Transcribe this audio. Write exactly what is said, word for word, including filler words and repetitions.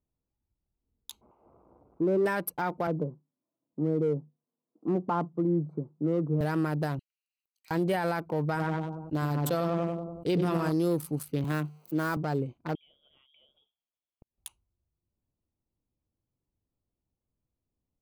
Millet akwado nwere mkpa pụrụ iche n'oge Ramadan ka ndị Alakụba na-achọ ịbawanye ofufe ha n'abalị a gụrụ aga.